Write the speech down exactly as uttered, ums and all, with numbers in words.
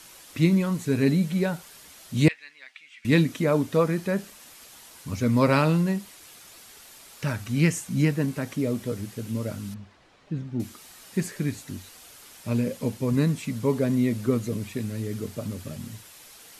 Pieniądz, religia, jeden jakiś wielki autorytet, może moralny? Tak, jest jeden taki autorytet moralny. To jest Bóg, to jest Chrystus. Ale oponenci Boga nie godzą się na Jego panowanie.